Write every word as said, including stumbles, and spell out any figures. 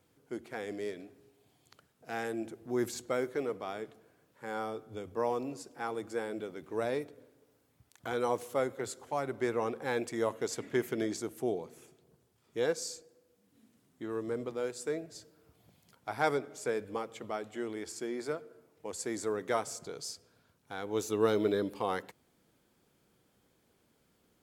who came in, and we've spoken about how the bronze, Alexander the Great, and I've focused quite a bit on Antiochus Epiphanes the Fourth. Yes? You remember those things? I haven't said much about Julius Caesar or Caesar Augustus, uh, was the Roman Empire.